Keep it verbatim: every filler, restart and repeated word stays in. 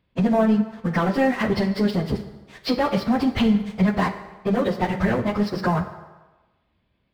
In the morning, when Gulliver had returned to her senses, she felt a smarting pain in her back and noticed that her pearl necklace was gone.